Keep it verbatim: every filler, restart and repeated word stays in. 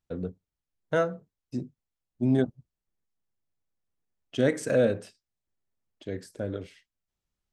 Geldi. Ha, din- dinliyorum. Jax, evet. Jax Taylor.